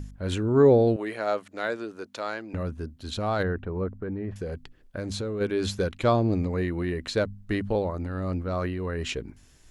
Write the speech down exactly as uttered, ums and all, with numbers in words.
As a rule, we have neither the time nor the desire to look beneath it, and so it is that commonly we accept people on their own valuation.